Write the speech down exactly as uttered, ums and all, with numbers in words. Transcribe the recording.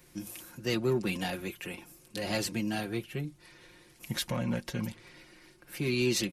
There will be no victory. There has been no victory. Explain that to me. A few years ago,